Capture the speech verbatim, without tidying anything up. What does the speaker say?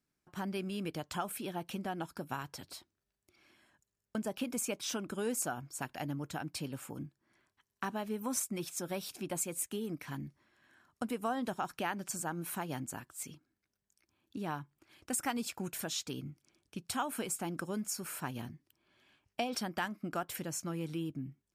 Pandemie mit der Taufe ihrer Kinder noch gewartet. Unser Kind ist jetzt schon größer, sagt eine Mutter am Telefon. Aber wir wussten nicht so recht, wie das jetzt gehen kann. Und wir wollen doch auch gerne zusammen feiern, sagt sie. Ja, das kann ich gut verstehen. Die Taufe ist ein Grund zu feiern. Eltern danken Gott für das neue Leben.